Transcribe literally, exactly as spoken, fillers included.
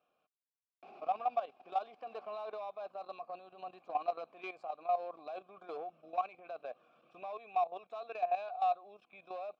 राम राम भाई, फिलहाल इस टाइम देखने लग रहे हो आप ऐसा मकानी मंदिर चौहाना रतरी के साथ में और लाइव जुड़ रहे हो बुआनी खेड़ा है चुनावी माहौल चल रहा है और उसकी जो है